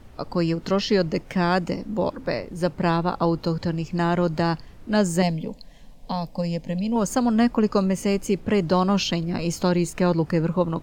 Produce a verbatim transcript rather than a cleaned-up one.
koji je utrošio dekade borbe za prava autohtonih naroda na zemlju, a koji je preminuo samo nekoliko mjeseci pre donošenja istorijske odluke Vrhovnog